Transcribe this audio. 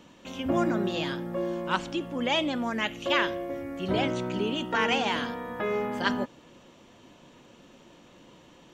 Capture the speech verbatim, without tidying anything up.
Όχι μόνο μία. Αυτοί που λένε μοναξιά, τη λένε σκληρή παρέα. Θα έχω